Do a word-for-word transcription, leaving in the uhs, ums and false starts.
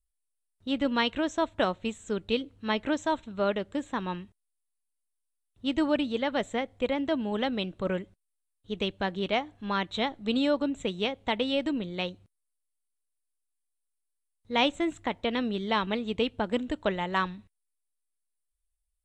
இது Microsoft office suit இல் Microsoft word க்கு சமம். இது ஒரு இலவச திறந்த மூல மென்பொருள். இதை பகிர, மாற்ற, விநியோகம் செய்ய தடையேதும் இல்லை. லைசென்ஸ் கட்டணம் இல்லாமல் இதை பகிர்ந்து கொள்ளலாம்.